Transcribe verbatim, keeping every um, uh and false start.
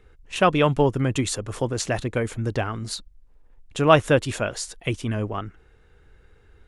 shall be on board the Medusa before this letter go from the Downs. July thirty-first, eighteen oh one.